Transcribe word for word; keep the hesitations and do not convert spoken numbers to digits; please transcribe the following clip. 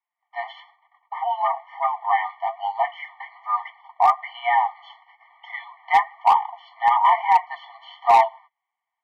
this cooler program that will let you convert R P Ms to depth files. Now, I had this installed